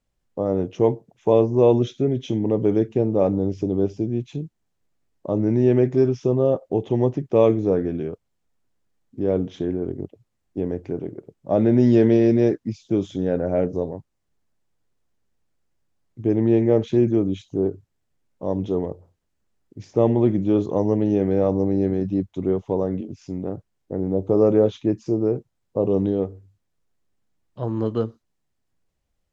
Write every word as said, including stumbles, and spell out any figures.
Yani çok fazla alıştığın için buna, bebekken de annenin seni beslediği için annenin yemekleri sana otomatik daha güzel geliyor diğer şeylere göre, yemeklere göre. Annenin yemeğini istiyorsun yani her zaman. Benim yengem şey diyordu işte amcama. İstanbul'a gidiyoruz, anamın yemeği, anamın yemeği deyip duruyor falan gibisinden. Hani ne kadar yaş geçse de aranıyor. Anladım.